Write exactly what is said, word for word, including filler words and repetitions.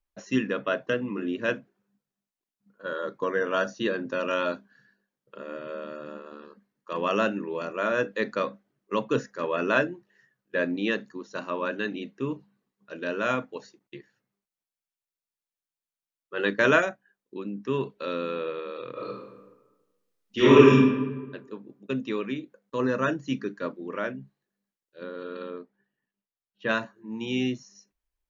hasil dapatan melihat uh, korelasi antara uh, kawalan luaran, eh, lokus kawalan dan niat keusahawanan itu adalah positif. Manakala untuk uh, teori atau bukan teori, toleransi kekaburan, uh, Shahniz